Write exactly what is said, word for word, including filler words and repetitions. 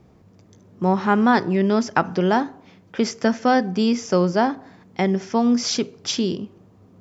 Mohamed Eunos Abdullah Christopher De Souza and Fong Sip Chee